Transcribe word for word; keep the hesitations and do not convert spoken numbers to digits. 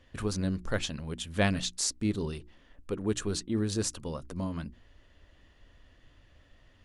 It was an impression which vanished speedily, but which was irresistible at the moment.